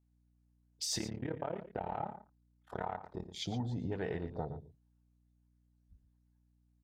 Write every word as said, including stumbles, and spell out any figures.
Sind wir bald da? Fragte Susi ihre Eltern.